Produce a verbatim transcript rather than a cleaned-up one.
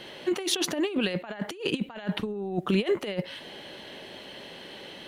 y sostenible para ti y para tu cliente.